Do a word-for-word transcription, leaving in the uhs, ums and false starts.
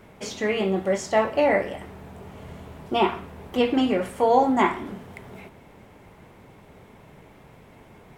history in the Bristow area. Now, give me your full name.